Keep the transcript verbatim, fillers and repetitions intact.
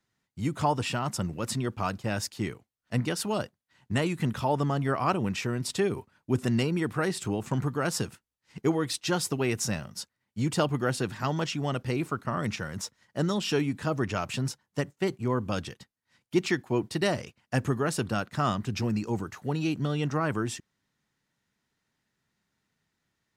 You call the shots on what's in your podcast queue. And guess what? Now you can call them on your auto insurance too with the Name Your Price tool from Progressive. It works just the way it sounds. You tell Progressive how much you want to pay for car insurance, and they'll show you coverage options that fit your budget. Get your quote today at Progressive dot com to join the over twenty-eight million drivers.